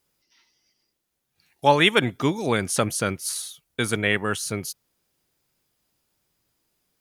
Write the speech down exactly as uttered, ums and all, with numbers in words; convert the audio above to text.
Well, even Google in some sense is a neighbor since